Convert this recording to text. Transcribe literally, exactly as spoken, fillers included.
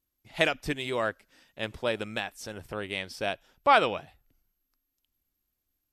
head up to New York and play the Mets in a three-game set. By the way,